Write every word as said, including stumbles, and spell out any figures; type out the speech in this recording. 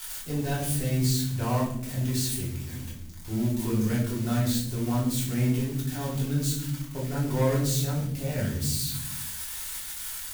In that face dark and disfigured, who could recognize the once radiant countenance of Langoria's young heiress?